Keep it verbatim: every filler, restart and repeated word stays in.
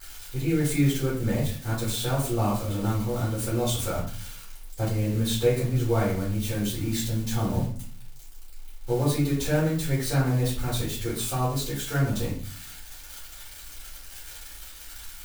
Did he refuse to admit, out of self-love as an uncle and a philosopher, that he had mistaken his way when he chose the eastern tunnel? Or was he determined to examine this passage to its farthest extremity?